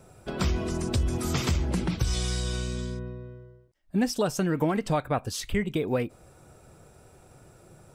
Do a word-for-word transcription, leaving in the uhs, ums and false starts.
In this lesson, we're going to talk about the security gateway